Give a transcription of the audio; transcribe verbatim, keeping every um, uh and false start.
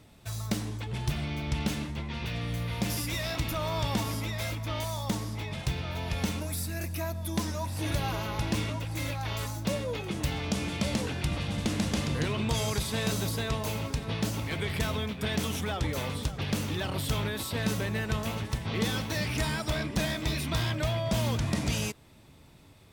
Siento, siento, muy cerca tu locura. El amor es el deseo que he dejado entre tus labios, y la razón es el veneno y has dejado entre mis manos.